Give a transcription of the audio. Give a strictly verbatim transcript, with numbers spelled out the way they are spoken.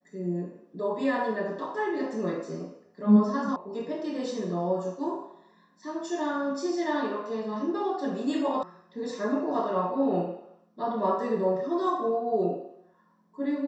그 너비안이나 그 떡갈비 같은 거 있지. 그런 거 음. 사서 고기 패티 대신에 넣어주고 상추랑 치즈랑 이렇게 해서 햄버거처럼 미니버거 되게 잘 먹고 가더라고. 나도 만들기 너무 편하고 그리고